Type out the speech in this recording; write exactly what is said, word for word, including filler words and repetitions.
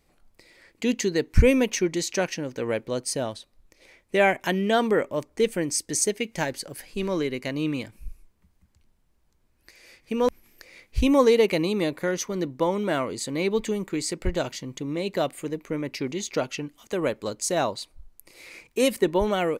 due to the premature destruction of the red blood cells. There are a number of different specific types of hemolytic anemia. Hemo Hemolytic anemia occurs when the bone marrow is unable to increase the production to make up for the premature destruction of the red blood cells. If the bone marrow